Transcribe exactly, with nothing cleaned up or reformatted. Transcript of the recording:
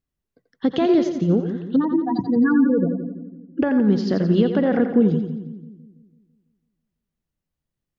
Aquell estiu, l'avi va estrenar un rodet, però només servia per a recollir.